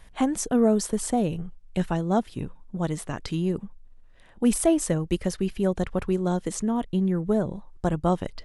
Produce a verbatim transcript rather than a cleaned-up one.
Hence arose the saying, "If I love you, what is that to you?" We say so because we feel that what we love is not in your will, but above it.